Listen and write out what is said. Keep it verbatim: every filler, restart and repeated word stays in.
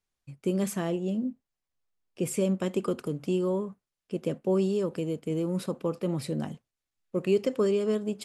tengas a alguien que sea empático contigo, que te apoye o que te dé un soporte emocional. Porque yo te podría haber dicho